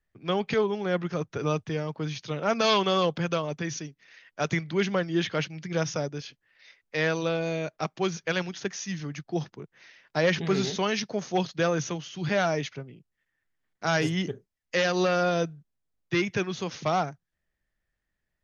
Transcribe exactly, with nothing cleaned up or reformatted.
Não que eu não lembro que ela, te- ela tenha uma coisa estranha. Ah, não, não, não, perdão, ela tem sim. Ela tem duas manias que eu acho muito engraçadas. Ela, a posi... ela é muito flexível de corpo. Aí as Uhum. posições de conforto dela são surreais pra mim. Aí ela deita no sofá